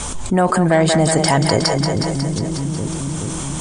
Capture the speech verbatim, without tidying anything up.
No conversion is attempted.